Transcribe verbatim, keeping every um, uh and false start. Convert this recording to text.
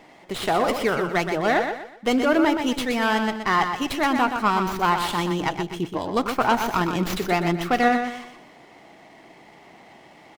the show if you're a regular, then go to my Patreon at patreon.com slash shiny epi people. Look for us on Instagram and Twitter.